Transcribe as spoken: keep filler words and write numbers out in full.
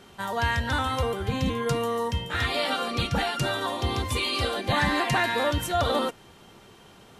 àwa náà ò ríro. ayé ò ní pẹ́ gan ohun tí ó dára. wọ́n ní pẹ́ gan ohun tí ó